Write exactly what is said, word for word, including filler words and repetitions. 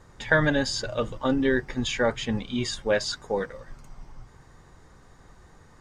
Terminus of under construction east-west corridor.